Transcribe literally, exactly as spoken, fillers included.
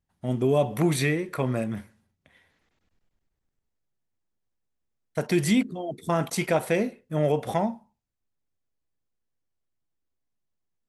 On doit bouger quand même. Ça te dit qu'on prend un petit café et on reprend?